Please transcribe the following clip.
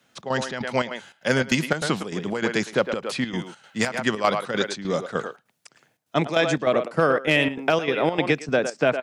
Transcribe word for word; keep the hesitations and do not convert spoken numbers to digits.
scoring standpoint. And then defensively, the way that they stepped up too, you have to give a lot of credit to uh, Kerr. I'm glad you brought up Kerr. And Elliot, I want to get to that Steph